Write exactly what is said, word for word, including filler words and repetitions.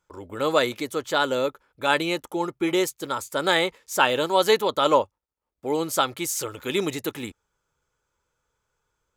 रुग्णवाहिकेचो चालक गाडयेंत कोण पिडेस्त नासतनाय सायरन वाजयत वतालो, पळोवन सामकी सणकली म्हजी तकली.